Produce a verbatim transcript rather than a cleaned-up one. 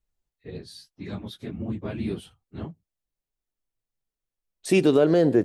es, digamos que muy valioso, ¿no? Sí, totalmente.